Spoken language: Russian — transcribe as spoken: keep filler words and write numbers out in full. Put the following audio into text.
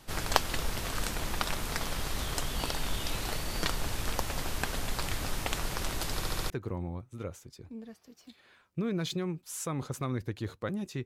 Громова. Здравствуйте. Здравствуйте. Ну и начнем с самых основных таких понятий.